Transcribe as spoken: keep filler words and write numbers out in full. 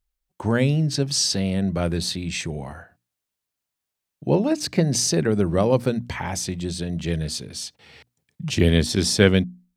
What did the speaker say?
Grains of sand by the seashore. Well, let's consider the relevant passages in Genesis. Genesis seventeen,